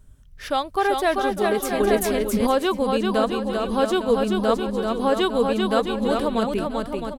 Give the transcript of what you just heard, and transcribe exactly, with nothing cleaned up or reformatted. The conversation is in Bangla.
শঙ্করাচার্য বলেছেন, ভজ গোবিন্দম ভজ গোবিন্দম ভজ গোবিন্দম মূঢ়মতে।